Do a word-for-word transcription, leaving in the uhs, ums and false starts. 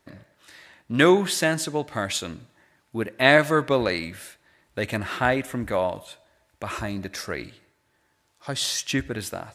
No sensible person would ever believe they can hide from God behind a tree. How stupid is that?